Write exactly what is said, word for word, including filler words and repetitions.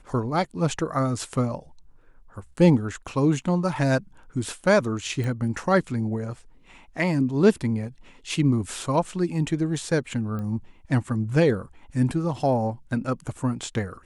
Her lackluster eyes fell. Her fingers closed on the hat whose feathers she had been trifling with, and, lifting it, she moved softly into the reception room, and from there into the hall and up the front stairs.